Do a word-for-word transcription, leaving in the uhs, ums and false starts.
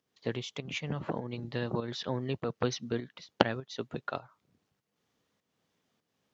The distinction of owning the world's only purpose-built private subway car.